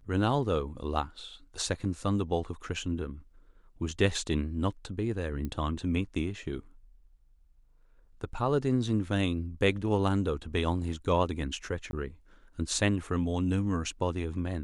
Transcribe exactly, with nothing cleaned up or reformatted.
Ronaldo, alas, the second thunderbolt of Christendom, was destined not to be there in time to meet the issue. The paladins in vain begged Orlando to be on his guard against treachery, and send for a more numerous body of men.